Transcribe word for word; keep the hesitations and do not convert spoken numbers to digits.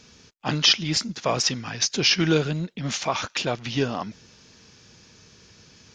Anschließend war sie Meisterschülerin im Fach Klavier am